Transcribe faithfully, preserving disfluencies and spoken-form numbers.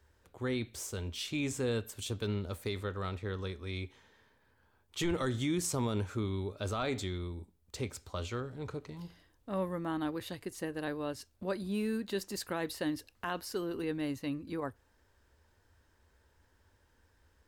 grapes and Cheez-Its, which have been a favorite around here lately. June, are you someone who, as I do, takes pleasure in cooking? Oh, Roman, I wish I could say that I was. What you just described sounds absolutely amazing. You are